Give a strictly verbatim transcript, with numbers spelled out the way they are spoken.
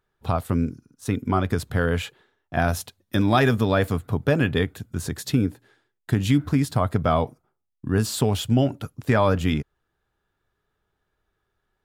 Pa from Saint Monica's Parish asked, in light of the life of Pope Benedict the sixteenth, could you please talk about ressourcement theology?